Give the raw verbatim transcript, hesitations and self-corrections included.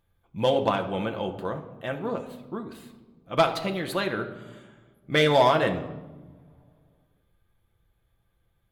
Moabite woman Oprah and Ruth. Ruth. About ten years later, Mahlon and